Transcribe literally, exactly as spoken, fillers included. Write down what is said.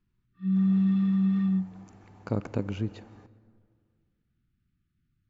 как так жить?